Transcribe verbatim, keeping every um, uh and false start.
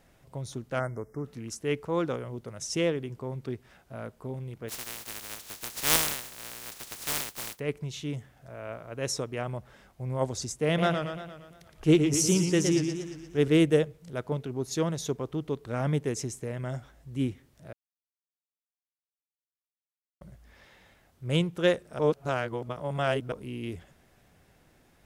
consultando tutti gli stakeholder, abbiamo avuto una serie di incontri uh, con i presidenti con i tecnici, uh, adesso abbiamo un nuovo sistema no, no, no, no, no, no. che in sintesi prevede la contribuzione soprattutto tramite il sistema di uh, mentre ormai i